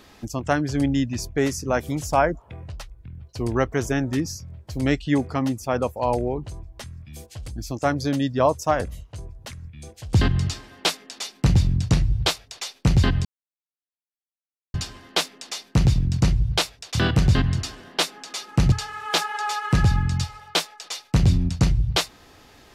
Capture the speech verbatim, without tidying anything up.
And sometimes we need this space like inside to represent this, to make you come inside of our world. And sometimes you need the outside.